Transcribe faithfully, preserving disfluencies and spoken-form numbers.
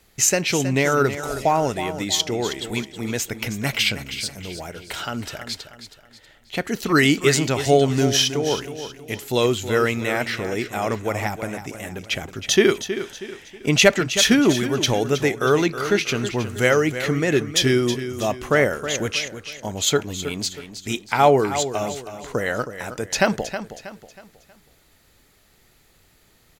essential, essential narrative, narrative quality, quality of these stories. We, we miss the connections and the wider context. Chapter three isn't a whole new story. It flows very naturally out of what happened at the end of chapter two. In chapter two, we were told that the early Christians were very committed to the prayers, which almost certainly means the hours of prayer at the temple.